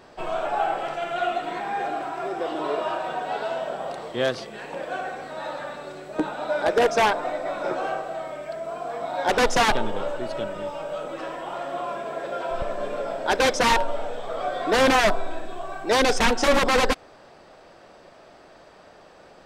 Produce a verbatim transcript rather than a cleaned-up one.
Yes. Adhyaksha. Adhyaksha. Please continue. Adhyaksha. నేను నేను సంక్షేమ పథకం